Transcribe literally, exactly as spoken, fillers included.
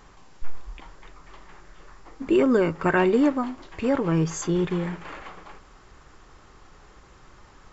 белая королева первая серия.